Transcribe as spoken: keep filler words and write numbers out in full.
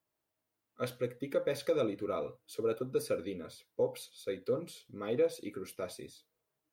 Es practica pesca de litoral, sobretot de sardines, pops, seitons, maires i crustacis.